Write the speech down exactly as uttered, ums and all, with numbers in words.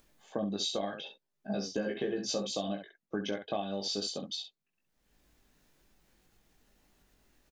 from the start as dedicated subsonic projectile systems.